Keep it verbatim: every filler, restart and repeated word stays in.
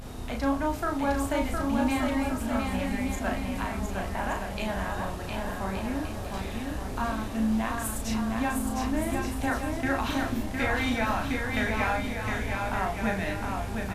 I don't know for website it's only Mandarins, Mandarins, but I will look that up and I will look it up for you. Um, the next young woman, they're, they're all very young, very young, very young uh, women. Uh, women.